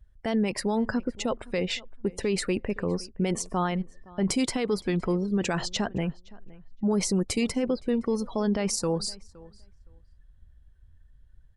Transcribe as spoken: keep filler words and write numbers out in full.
Then mix one cup of chopped fish with three sweet pickles, minced fine, and two tablespoonfuls of Madras chutney. Moisten with two tablespoonfuls of hollandaise sauce.